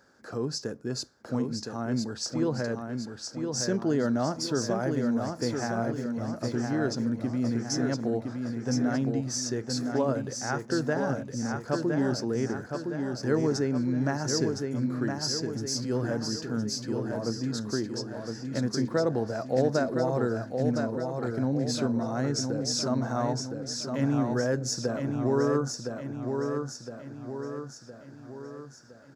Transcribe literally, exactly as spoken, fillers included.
coast at this point coast in time where steelhead, time, where steelhead simply are not surviving are not like they have in other years. I'm going to give you an example. The ninety-six flood. After that, you know, a couple years later, there was a massive increase in steelhead returns to a lot of these creeks. And it's incredible that all that water, all that water, I can only surmise that somehow any reds that were, that were, that were, that were,